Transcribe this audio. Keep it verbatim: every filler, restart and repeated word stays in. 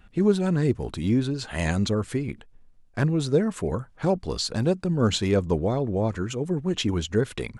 He was unable to use his hands or feet, and was therefore helpless and at the mercy of the wild waters over which he was drifting.